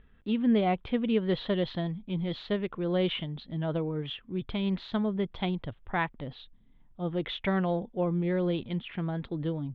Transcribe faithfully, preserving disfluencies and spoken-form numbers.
Even the activity of the citizen in his civic relations, in other words, retains some of the taint of practice, of external or merely instrumental doing.